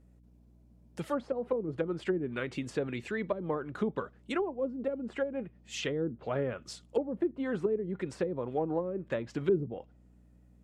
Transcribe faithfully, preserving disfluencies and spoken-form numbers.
The first cell phone was demonstrated in nineteen seventy-three by Martin Cooper. You know what wasn't demonstrated? Shared plans. Over fifty years later, you can save on one line thanks to Visible.